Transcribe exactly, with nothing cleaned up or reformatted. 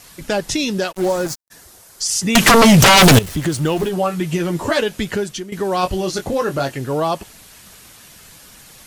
that team that was sneakily dominant because nobody wanted to give him credit because Jimmy Garoppolo is a quarterback, and Garoppolo